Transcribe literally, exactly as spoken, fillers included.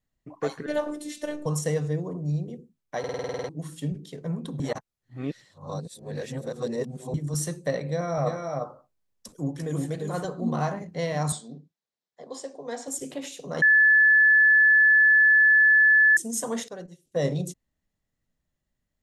Pode Aí crer. era muito estranho quando você ia ver o anime, aí o filme, que é muito bom. Uhum. Olha, Viagem ao Vaneiro, e você pega o primeiro filme, do nada, o mar é azul. Aí você começa a se questionar. Se isso é uma história diferente,